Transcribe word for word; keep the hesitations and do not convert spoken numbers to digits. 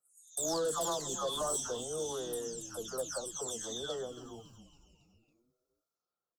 وطبعا بيطلعوا البانيه وتتبيله بتاعتهم الجميله ويعملوا